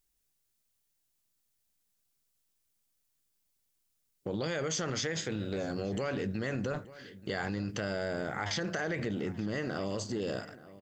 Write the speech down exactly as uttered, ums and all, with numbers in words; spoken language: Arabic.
والله يا باشا انا شايف الموضوع الادمان ده، يعني انت عشان تعالج الادمان او قصدي